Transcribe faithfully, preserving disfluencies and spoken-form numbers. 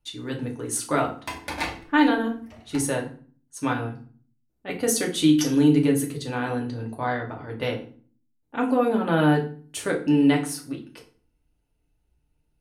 She rhythmically scrubbed. "Hi, Nana," she said, smiling. I kissed her cheek and leaned against the kitchen island to inquire about her day. "I'm going on a trip next week."